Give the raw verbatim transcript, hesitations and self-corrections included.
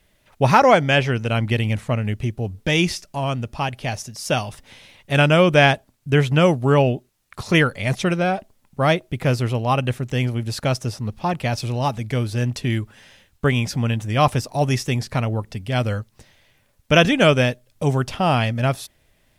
Well, how do I measure that I'm getting in front of new people based on the podcast itself? And I know that there's no real clear answer to that, right? Because there's a lot of different things. We've discussed this on the podcast. There's a lot that goes into bringing someone into the office. All these things kind of work together. But I do know that over time, and I've